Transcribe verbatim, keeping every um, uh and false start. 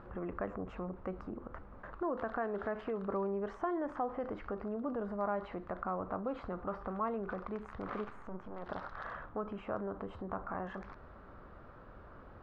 привлекательнее, чем вот такие вот. Ну, вот такая микрофибра универсальная салфеточка, это не буду разворачивать, такая вот обычная, просто маленькая, тридцать на тридцать сантиметров. Вот еще одна точно такая же.